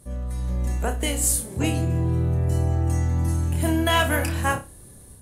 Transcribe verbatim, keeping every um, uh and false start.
But this we can never happen.